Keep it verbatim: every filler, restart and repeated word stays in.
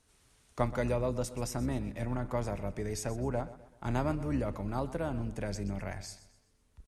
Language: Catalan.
Com que allò del desplaçament era una cosa ràpida i segura, anaven d'un lloc a un altre en un tres i no res.